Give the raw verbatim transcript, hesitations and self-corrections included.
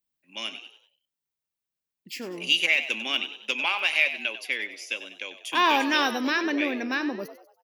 money. True. He had the money. The mama had to know Terry was selling dope too. Oh no, the mama knew, and the mama was